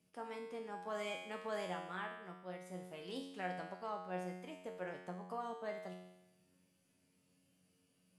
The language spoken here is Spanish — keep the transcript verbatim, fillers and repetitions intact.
Básicamente no poder, no poder amar, no poder ser feliz. Claro, tampoco vas a poder ser triste, pero tampoco vas a poder estar